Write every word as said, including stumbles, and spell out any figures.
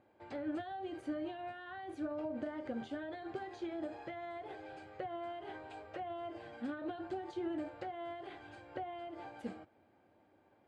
And love you till your eyes roll back. I'm trying to put you to bed, bed, bed. I'ma put you to bed, bed, to